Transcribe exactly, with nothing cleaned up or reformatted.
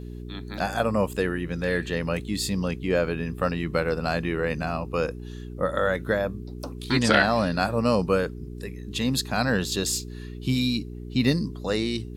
Mm-hmm. I don't know if they were even there, J Mike. You seem like you have it in front of you better than I do right now, but or, or I grab Keenan Allen. I don't know, but James Conner is just he he didn't play